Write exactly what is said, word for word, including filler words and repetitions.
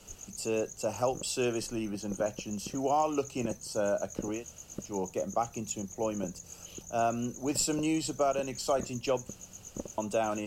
to, to help service leavers and veterans who are looking at uh, a career or getting back into employment, um, with some news about an exciting job on down in